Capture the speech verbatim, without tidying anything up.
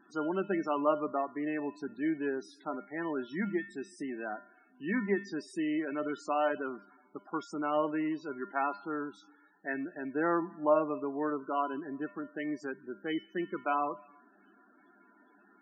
So one of the things I love about being able to do this kind of panel is you get to see that. You get to see another side of the personalities of your pastors and, and their love of the Word of God and, and different things that, that they think about.